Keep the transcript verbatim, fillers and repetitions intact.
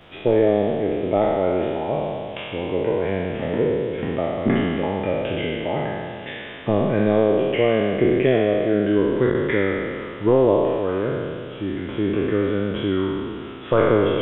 소용 나가리와 소로 행하고 나가리와. And I'll try and get the camera up here and do a quick uh, roll up for you, so you can see that it goes into cycles